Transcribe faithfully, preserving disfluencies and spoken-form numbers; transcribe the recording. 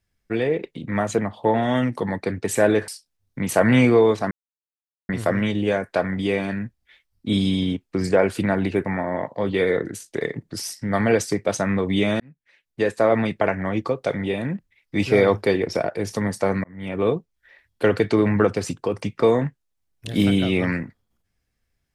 Y más enojón, como que empecé a alejar mis amigos, a mi Ujú. familia también. Y pues ya al final dije como, oye, este, pues no me la estoy pasando bien. Ya estaba muy paranoico también. Y dije, Claro, ok, o sea, esto me está dando miedo. Creo que tuve un brote psicótico está y cabrón. mm,